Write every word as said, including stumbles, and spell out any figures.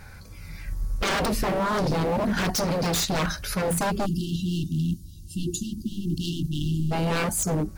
Beide Familien hatten in der Schlacht vor Sekigahara für Tokugawa Ieyasu